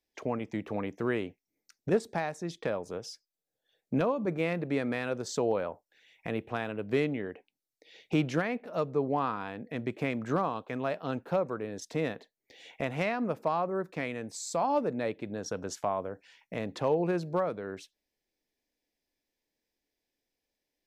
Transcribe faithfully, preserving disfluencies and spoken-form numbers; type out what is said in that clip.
twenty through twenty-three. This passage tells us, Noah began to be a man of the soil, and he planted a vineyard. He drank of the wine and became drunk and lay uncovered in his tent. And Ham, the father of Canaan, saw the nakedness of his father and told his brothers,